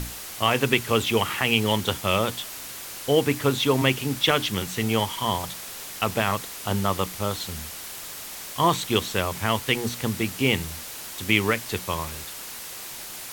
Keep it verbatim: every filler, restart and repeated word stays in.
either because you're hanging on to hurt or because you're making judgments in your heart about another person. Ask yourself how things can begin to be rectified.